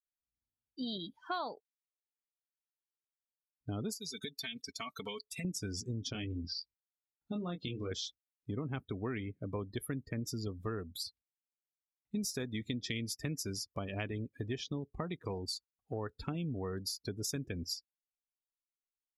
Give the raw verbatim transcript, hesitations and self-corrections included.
以后. Now this is a good time to talk about tenses in Chinese. Unlike English, you don't have to worry about different tenses of verbs. Instead, you can change tenses by adding additional particles or time words to the sentence.